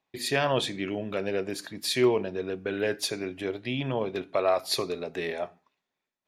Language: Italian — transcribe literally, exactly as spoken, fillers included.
Tiziano si dilunga nella descrizione delle bellezze del giardino e del palazzo della dea.